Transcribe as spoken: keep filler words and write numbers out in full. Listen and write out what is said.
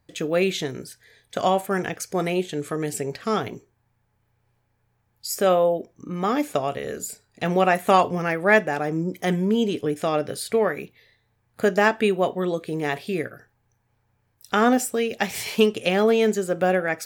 situations to offer an explanation for missing time. So my thought is, and what I thought when I read that, I m- immediately thought of this story. Could that be what we're looking at here? Honestly, I think aliens is a better